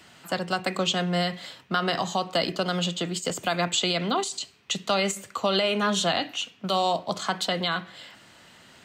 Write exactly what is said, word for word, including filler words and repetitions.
dlatego że my mamy ochotę i to nam rzeczywiście sprawia przyjemność? Czy to jest kolejna rzecz do odhaczenia